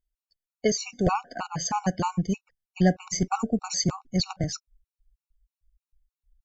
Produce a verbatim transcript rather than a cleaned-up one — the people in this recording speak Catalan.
És situat a la vessant atlàntic i la principal ocupació és la pesca.